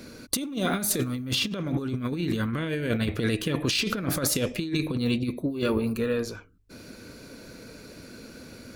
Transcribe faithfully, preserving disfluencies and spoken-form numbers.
Timu ya Arsenal imeshinda magoli mawili ambayo yanaipelekea kushika nafasi ya pili kwenye ligi kuu ya Uingereza.